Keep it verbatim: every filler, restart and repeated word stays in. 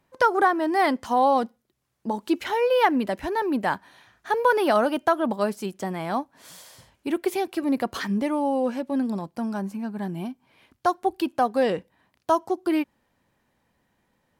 떡을 하면은 더 먹기 편리합니다. 편합니다. 한 번에 여러 개 떡을 먹을 수 있잖아요. 이렇게 생각해보니까 반대로 해보는 건 어떤가 하는 생각을 하네. 떡볶이 떡을 떡국 끓일